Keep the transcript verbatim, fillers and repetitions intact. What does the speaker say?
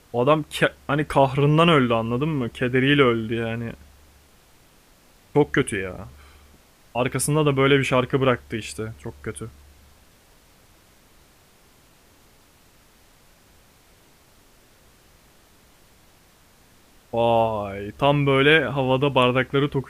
Adam ke- hani kahrından öldü, anladın mı? Kederiyle öldü yani. Çok kötü ya. Arkasında da böyle bir şarkı bıraktı işte. Çok kötü. Vay, tam böyle havada bardakları